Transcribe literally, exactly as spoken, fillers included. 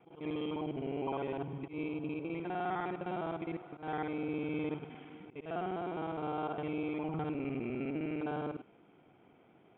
ويهديه إلى عذاب السعير. يا أيها الناس